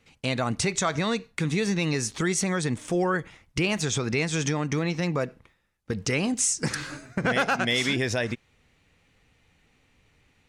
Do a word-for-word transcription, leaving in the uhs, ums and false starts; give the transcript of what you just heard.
And on TikTok, the only confusing thing is three singers and four dancers. So the dancers don't do anything but but dance? Maybe his idea.